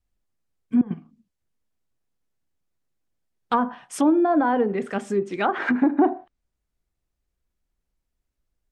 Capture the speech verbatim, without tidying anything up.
うん。あ、そんなのあるんですか、数値が？